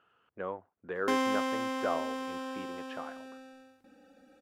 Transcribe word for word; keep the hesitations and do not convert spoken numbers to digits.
No, there is nothing dull in feeding a child.